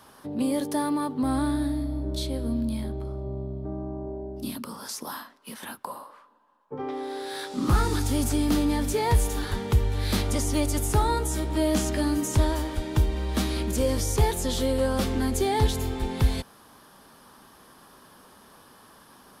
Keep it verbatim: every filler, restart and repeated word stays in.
Мир там обманчивым не был, не было зла и врагов. Мама, отведи меня в детство, где светит солнце без конца, где в сердце живет надежда.